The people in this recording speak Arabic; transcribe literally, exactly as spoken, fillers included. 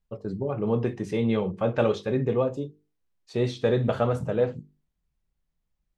اسبوع لمده تسعين يوم. فانت لو اشتريت دلوقتي، شيء اشتريت ب خمس تلاف،